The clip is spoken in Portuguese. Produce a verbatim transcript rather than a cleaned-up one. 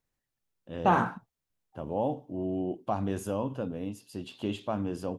Tá. Tá bom? O parmesão também, você precisa de queijo parmesão